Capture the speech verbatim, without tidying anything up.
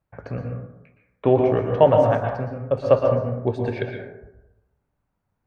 Acton, daughter of Thomas Acton of Sutton, Worcestershire.